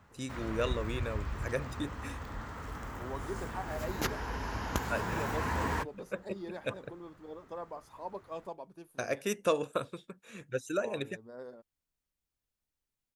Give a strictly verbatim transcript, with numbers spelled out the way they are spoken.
تيجوا ويلا بينا والحاجات دي. هو تجيب الحق اي رحله، بس اي رحله كل ما بتبقى طالع مع اصحابك اه طبعا بتفرق يعني. اكيد طبعا. بس لا اه يعني في يعني ما